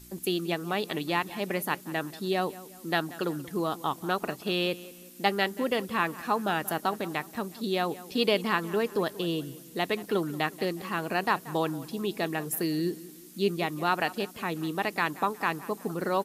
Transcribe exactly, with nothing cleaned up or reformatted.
จีนยังไม่อนุญาตให้บริษัทนำเที่ยวนำกลุ่มทัวร์ออกนอกประเทศดังนั้นผู้เดินทางเข้ามาจะต้องเป็นนักท่องเที่ยวที่เดินทางด้วยตัวเองและเป็นกลุ่มนักเดินทางระดับบนที่มีกำลังซื้อยืนยันว่าประเทศไทยมีมาตรการป้องกันควบคุมโรค